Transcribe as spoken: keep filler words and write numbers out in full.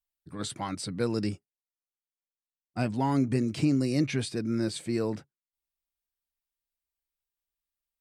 responsibility. I have long been keenly interested in this field.